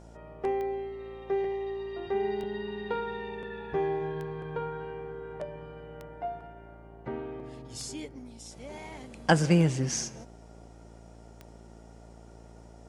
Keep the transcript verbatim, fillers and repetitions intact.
Às vezes,